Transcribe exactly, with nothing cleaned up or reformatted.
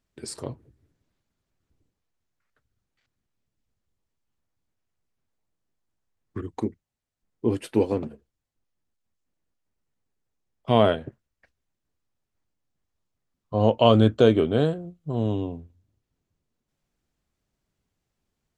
ですか？ブルック、うんちょっとわかんない。はい。あ、あ、熱帯魚ね。うん。